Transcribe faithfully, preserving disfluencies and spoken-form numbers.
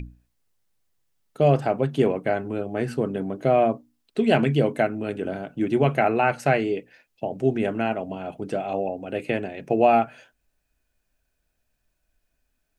ก็ถามว่าเกี่ยวกับการเมืองไหมส่วนหนึ่งมันก็ทุกอย่างมันเกี่ยวกับการเมืองอยู่แล้วฮะอยู่ที่ว่าการลากไส้ของผู้มีอำนาจออกมาคุณจะเอาออกมาได้แค่ไหนเพราะว่า